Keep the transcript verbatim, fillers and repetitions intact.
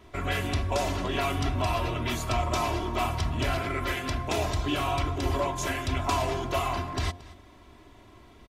Järven pohjan valmista rauta, järven pohjaan uroksen hauta.